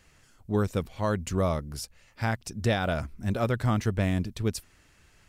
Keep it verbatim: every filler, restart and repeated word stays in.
worth of hard drugs, hacked data, and other contraband to its